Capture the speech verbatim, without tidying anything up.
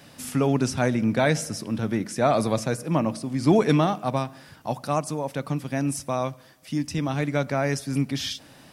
Flow des Heiligen Geistes unterwegs. Ja, also was heißt immer noch? Sowieso immer, aber auch gerade so auf der Konferenz war viel Thema Heiliger Geist. Wir sind